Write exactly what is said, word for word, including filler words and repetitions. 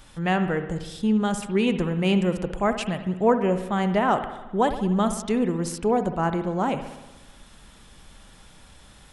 remembered that he must read the remainder of the parchment in order to find out what he must do to restore the body to life.